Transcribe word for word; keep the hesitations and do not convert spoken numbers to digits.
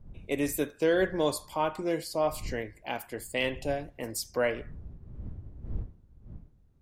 It is the third most popular soft drink after Fanta and Sprite.